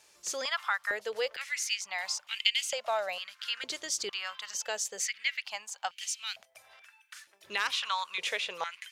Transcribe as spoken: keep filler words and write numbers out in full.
Selena Parker, the W I C overseas nurse on N S A Bahrain, came into the studio to discuss the significance of this month. National Nutrition Month